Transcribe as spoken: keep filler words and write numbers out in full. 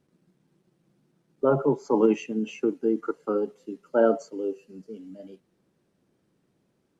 Local solutions should be preferred to cloud solutions in many